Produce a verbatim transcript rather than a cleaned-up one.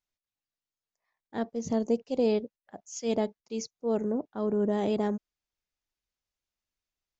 A pesar de querer ser actriz porno, Aurora era